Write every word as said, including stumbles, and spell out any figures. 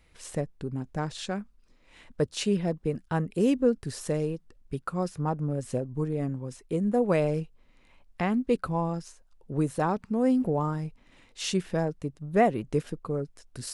said to Natasha, but she had been unable to say it because Mademoiselle Bourienne was in the way, and because, without knowing why, she felt it very difficult to